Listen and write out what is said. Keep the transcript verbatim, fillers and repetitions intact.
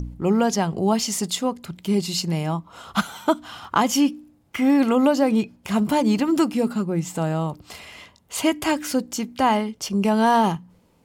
롤러장 오아시스 추억 돋게 해주시네요. 아직 그 롤러장이 간판 이름도 기억하고 있어요. 세탁소집 딸 진경아,